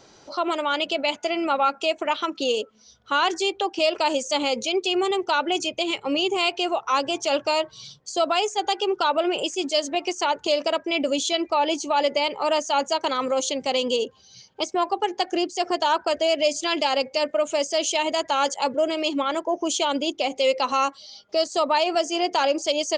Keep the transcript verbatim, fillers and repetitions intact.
मौका मनवाने के बेहतरीन मौके फराहम किए। हार जीत तो खेल का हिस्सा है। जिन टीमों ने मुकाबले जीते हैं, उम्मीद है कि वो आगे चलकर सूबाई सतह के मुकाबलों में इसी जज्बे के साथ खेलकर अपने डिवीजन, कॉलेज, वालिदैन और असातिज़ा का नाम रोशन करेंगे। इस मौके पर तकरीब से खिताब करते हुए रीजनल डायरेक्टर प्रोफेसर शाहिदा ताज अब्रू ने मेहमानों को खुश आमदीद कहते हुए कहा कि सूबाई वज़ीर तालीम सैयद